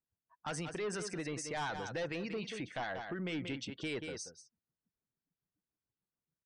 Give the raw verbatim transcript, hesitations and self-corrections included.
As empresas credenciadas devem identificar, por meio de etiquetas,